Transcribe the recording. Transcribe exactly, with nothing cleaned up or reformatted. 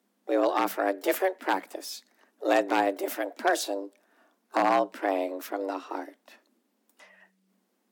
we will offer a different practice led by a different person, all praying from the heart.